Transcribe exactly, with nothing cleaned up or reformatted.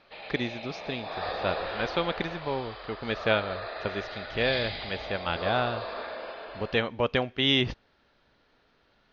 crise dos trinta, sabe? Mas foi uma crise boa, que eu comecei a fazer skincare, comecei a malhar, botei, botei um piercing.